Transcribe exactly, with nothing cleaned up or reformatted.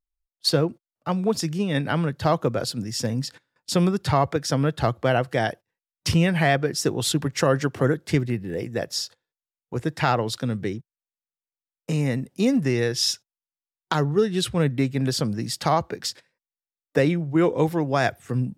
So I'm once again, I'm going to talk about some of these things. Some of the topics I'm going to talk about, I've got ten habits that will supercharge your productivity today. That's what the title is going to be. And in this, I really just want to dig into some of these topics. They will overlap from